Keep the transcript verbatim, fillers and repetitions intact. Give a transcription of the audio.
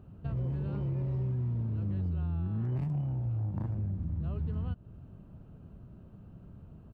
lo que es la, la última manga.